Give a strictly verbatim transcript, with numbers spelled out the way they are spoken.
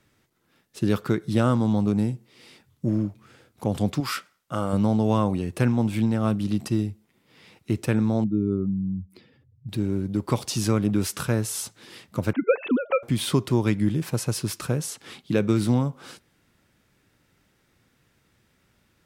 C'est-à-dire qu'il y a un moment donné où, quand on touche à un endroit où il y a tellement de vulnérabilité et tellement de, de, de cortisol et de stress, qu'en fait, le patient n'a pas pu s'auto-réguler face à ce stress, il a besoin